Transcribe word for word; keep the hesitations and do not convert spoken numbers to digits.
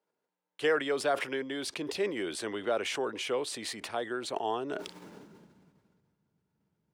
K R D O's Afternoon News continues, and we've got a shortened show. C C Tigers on